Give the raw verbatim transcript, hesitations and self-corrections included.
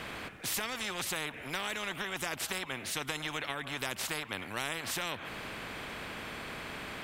Some of you will say, no, I don't agree with that statement. So then you would argue that statement, right? So